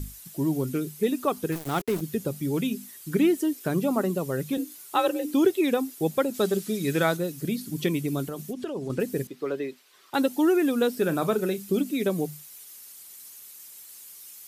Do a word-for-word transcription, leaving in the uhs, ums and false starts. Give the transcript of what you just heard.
குழு ஒன்று ஹெலிகாப்டரில் நாட்டை விட்டு தப்பி ஓடி கிரீஸில் தஞ்சம் அடைந்த வழக்கில் அவர்களை துருக்கியிடம் ஒப்படைப்பதற்கு எதிராக கிரீஸ் உச்சநீதிமன்றம் உத்தரவு ஒன்றை பிறப்பித்துள்ளது. அந்த குழுவில் உள்ள சில நபர்களை துருக்கியிடம்